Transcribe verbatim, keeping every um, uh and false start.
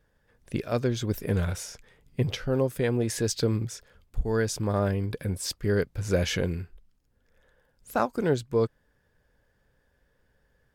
the others within us, internal family systems, porous mind, and spirit possession. Falconer's book